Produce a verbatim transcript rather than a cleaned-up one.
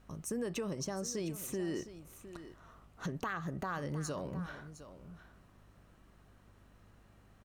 真的就很像是一次很大很大的那种